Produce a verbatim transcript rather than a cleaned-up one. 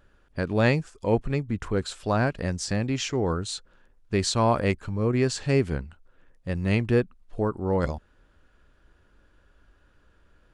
At length, opening betwixt flat and sandy shores, they saw a commodious haven, and named it Port Royal.